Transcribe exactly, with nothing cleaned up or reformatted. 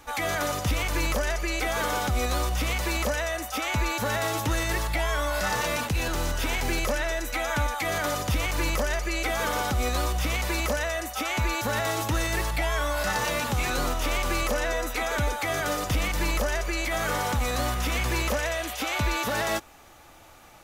Girl, can't be happy, girl. You can't be friends, can't be friends with a girl like you. Can't be friends, girl, girl. Can't be happy, girl. You can't be friends, can't be friends with a girl like you. Can't be friends, girl, girl. Can't be happy, girl. You can't be friends, can't be friends.